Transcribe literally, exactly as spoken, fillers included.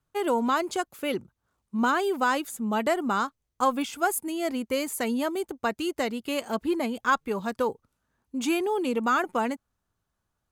રોમાંચક film 'my વાઇફ'સ મર્ડર'માં અવિશ્વસનીય રીતે સંયમિત પતિ તરીકે અભિનય આપ્યો હતો, જેનું નિર્માણ પણ